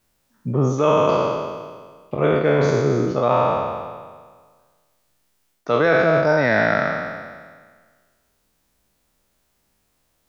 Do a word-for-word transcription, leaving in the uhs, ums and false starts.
بالظبط. بصراحة. طب ايه افلام تانية؟